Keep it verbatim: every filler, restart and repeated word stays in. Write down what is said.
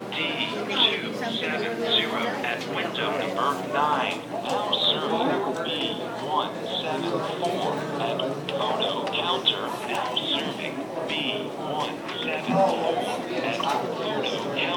D two seven zero at window number nine. Now serving B one seven four at photo counter. Now serving B one seven four at photo counter.